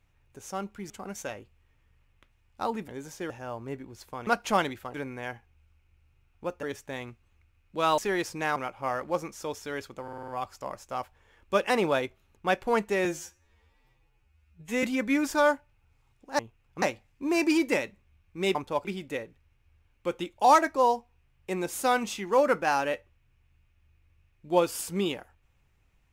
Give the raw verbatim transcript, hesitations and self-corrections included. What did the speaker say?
The Sun Priest trying to say. I'll leave it. Is this serious? Hell, maybe it was funny. I'm not trying to be funny. Put it in there. What the serious thing? Well, serious now, not her. It wasn't so serious with the Rockstar stuff. But anyway, my point is, did he abuse her? Hey, maybe he did. Maybe I'm talking. Maybe he did. But the article in the Sun she wrote about it was smear.